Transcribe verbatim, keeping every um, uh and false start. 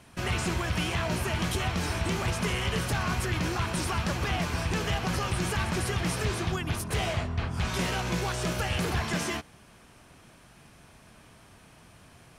Nation with the hours that he kept. He wasted his time treating life just like a bed. He'll never close his eyes cause he'll be snoozing when he's dead. Get up and wash your face, pack your shit.